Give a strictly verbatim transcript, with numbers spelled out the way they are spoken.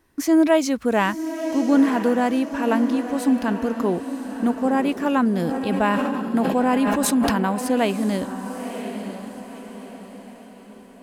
बांसिन रायजोफोरा गुबुन हादोरारि फालांगि फसंथानफोरखौ नखरारि खालामनो एबा नखरारि फसंथानाव सोलायहोनो